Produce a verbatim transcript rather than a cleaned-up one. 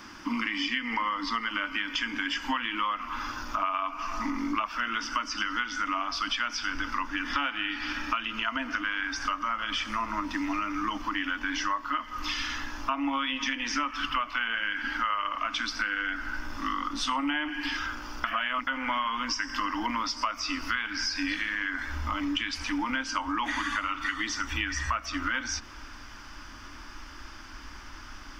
Îngrijim zonele adiacente școlilor, la fel spațiile verzi de la asociațiile de proprietari, aliniamentele stradale și, nu în ultimul rând, locurile de joacă. Am igienizat toate aceste zone. Avem în sectorul unu spații verzi în gestiune sau locuri care ar trebui să fie spații verzi.